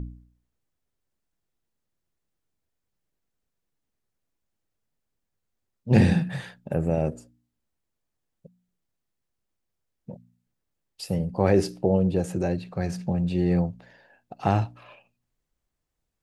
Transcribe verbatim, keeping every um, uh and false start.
Exato. Sim, corresponde, a cidade corresponde a